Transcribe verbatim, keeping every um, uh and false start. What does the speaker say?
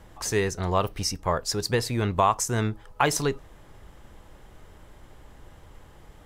boxes and a lot of P C parts. So it's basically you unbox them, isolate